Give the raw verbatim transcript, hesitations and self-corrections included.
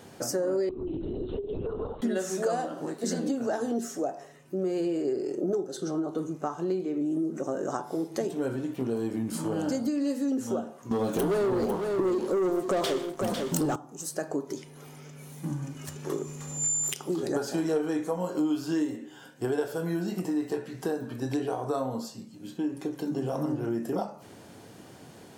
Ça, une fois, j'ai dû le voir une fois. Mais non, parce que j'en ai entendu parler, il nous le racontait. Tu m'avais dit que tu l'avais vu une fois. J'ai dû le vu une fois. Dans un café. Oui, oui, oui, oui, au Corée, Corée, là, juste à côté. Mmh. Oui, voilà. Parce qu'il y avait, comment, Eusé, il y avait la famille Eusé qui était des capitaines, puis des Desjardins aussi. Parce que le capitaine Desjardins, j'avais été là.